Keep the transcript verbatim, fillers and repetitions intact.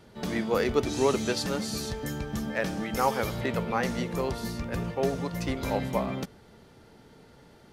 We were able to grow the business, and we now have a fleet of nine vehicles and a whole good team of uh,